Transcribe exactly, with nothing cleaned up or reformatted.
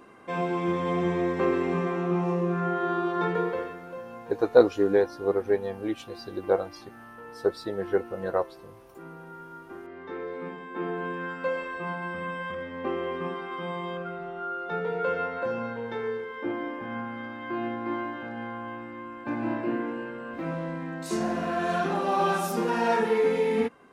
Это также является выражением личной солидарности со всеми жертвами рабства.